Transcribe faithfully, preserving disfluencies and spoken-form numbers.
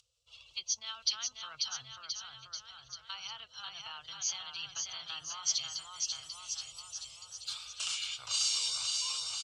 It's now time for a pun. I had a pun about insanity, but then I lost it. Shut up, Willa.